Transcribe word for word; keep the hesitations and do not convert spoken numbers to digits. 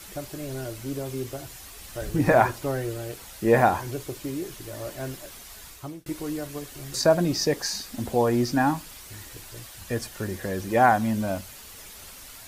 company in a V W bus. Right, yeah. The story, right? Yeah. And just a few years ago. And how many people you have working? seventy-six employees now. It's pretty crazy. Yeah, I mean, the